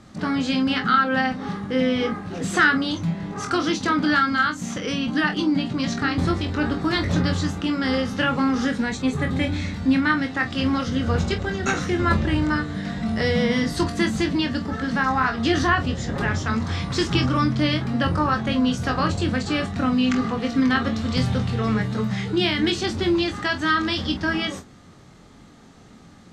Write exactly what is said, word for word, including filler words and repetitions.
tą ziemię, ale y, sami z korzyścią dla nas i y, dla innych mieszkańców i produkując przede wszystkim y, zdrową żywność. Niestety nie mamy takiej możliwości, ponieważ firma Prima y, sukcesywnie wykupywała, dzierżawi, przepraszam, wszystkie grunty dookoła tej miejscowości, właściwie w promieniu powiedzmy nawet dwudziestu kilometrów. Nie, my się z tym nie zgadzamy i to jest